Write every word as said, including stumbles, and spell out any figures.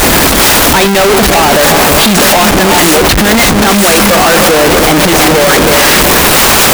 I know the Father. He fought them and, and I'm waiting for our good and his glory.